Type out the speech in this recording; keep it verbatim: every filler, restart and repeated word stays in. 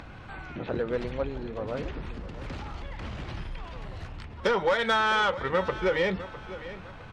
¿No salió bilingüe el baballo? ¡Qué buena! Primera partida bien.